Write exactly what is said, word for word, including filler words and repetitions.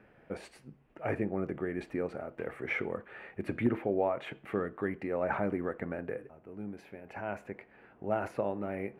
I think one of the greatest deals out there for sure. It's a beautiful watch for a great deal. I highly recommend it. Uh, the lume is fantastic, lasts all night.